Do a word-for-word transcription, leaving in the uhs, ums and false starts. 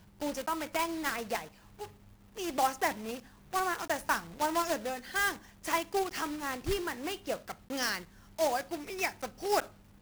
กูจะต้องไปแจ้งนายใหญ่มีบอสแบบนี้วันวันเอาแต่สั่งวันวันเดินห้างใช้กูทำงานที่มันไม่เกี่ยวกับงานโอ้ยกูไม่อยากจะพูด